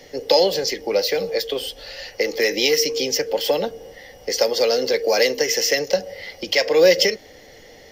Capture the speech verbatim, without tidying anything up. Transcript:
todos en circulación, estos entre diez y quince por zona, estamos hablando entre cuarenta y sesenta, y que aprovechen